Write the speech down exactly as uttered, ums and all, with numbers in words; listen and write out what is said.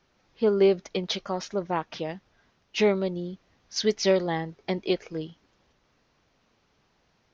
He lived in Czechoslovakia, Germany, Switzerland and Italy.